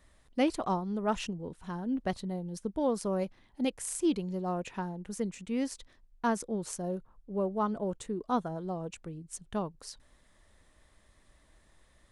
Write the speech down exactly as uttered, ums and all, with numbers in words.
Later on, the Russian wolfhound, better known as the Borzoi, an exceedingly large hound, was introduced, as also were one or two other large breeds of dogs.